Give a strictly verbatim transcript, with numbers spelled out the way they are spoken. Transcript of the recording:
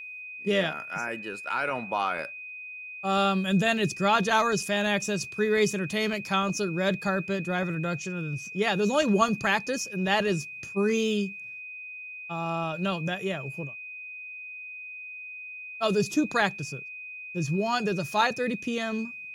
Yeah. I just, I don't buy it. Um, and then it's garage hours, fan access, pre-race entertainment, concert, red carpet, driver introduction. And yeah, there's only one practice, and that is pre. Uh, no, that yeah. Hold on. Oh, there's two practices. There's one. There's a five thirty p.m.